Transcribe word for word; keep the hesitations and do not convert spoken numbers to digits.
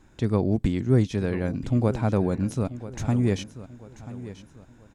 这个无比睿智的人通过他的文字穿越